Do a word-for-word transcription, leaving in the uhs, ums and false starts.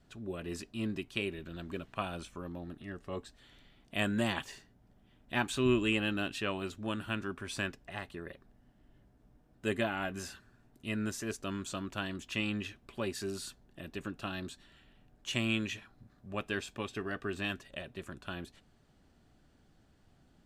to what is indicated. And I'm going to pause for a moment here, folks. And that, absolutely in a nutshell, is one hundred percent accurate. The gods in the system sometimes change places at different times, change what they're supposed to represent at different times.